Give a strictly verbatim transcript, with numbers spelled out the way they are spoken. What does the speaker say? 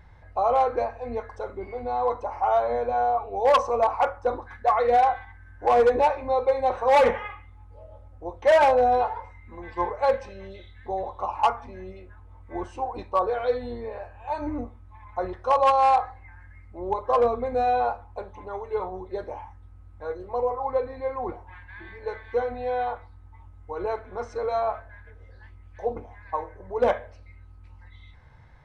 أراد أن يقترب منها وتحايل ووصل حتى مخدعها وهي نائمة بين خويها. وكان من جرأتي ووقاحتي وسوء طلعي أن أيقظها وطلب منها أن تناوله يدها. هذه المرة الأولى الليلة الأولى. الليلة الثانية ولات مسألة قبلة أو قبلات.